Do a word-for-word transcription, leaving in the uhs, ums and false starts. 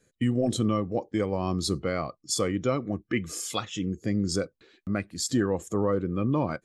You want to know what the alarm's about. So you don't want big flashing things that make you steer off the road in the night.